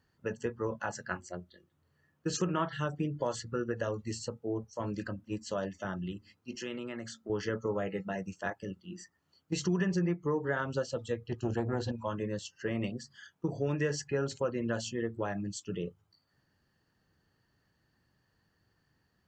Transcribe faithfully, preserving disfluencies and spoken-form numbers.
with Wipro as a consultant. This would not have been possible without the support from the complete Soil family, the training and exposure provided by the faculties. The students in the programs are subjected to rigorous and continuous trainings to hone their skills for the industry requirements today.